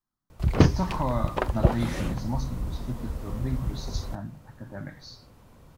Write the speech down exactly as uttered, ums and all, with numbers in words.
Stocker notation is most restricted to linguists and academics.